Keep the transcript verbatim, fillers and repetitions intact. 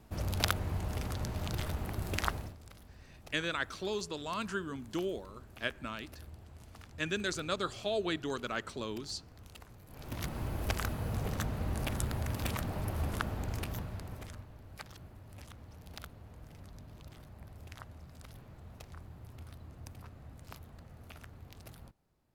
And then I close the laundry room door at night. And then there's another hallway door that I close.